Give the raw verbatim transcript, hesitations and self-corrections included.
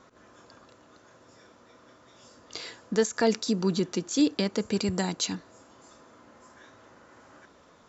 до скольки будет идти эта передача